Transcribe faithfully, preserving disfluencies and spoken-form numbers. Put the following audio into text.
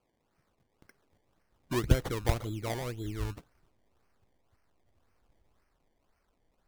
You bet your bottom dollar we would.